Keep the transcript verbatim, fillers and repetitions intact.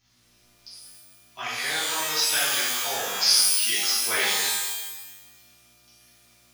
"I can't understand your calls," he explained.